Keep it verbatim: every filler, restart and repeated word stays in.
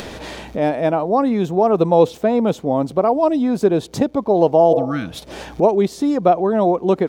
And, and I want to use one of the most famous ones, but I want to use it as typical of all the rest. What we see about, we're going to look at